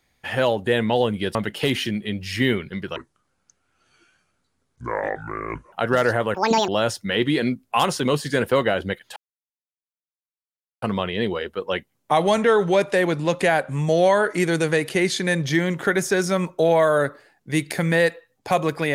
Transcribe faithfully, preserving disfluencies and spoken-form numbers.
hell Dan Mullen gets on vacation in June and be like, no, man. I'd rather have like one million less, maybe. And honestly, most of these N F L guys make a ton, ton of money anyway. But like, I wonder what they would look at more, either the vacation in June criticism or the commit publicly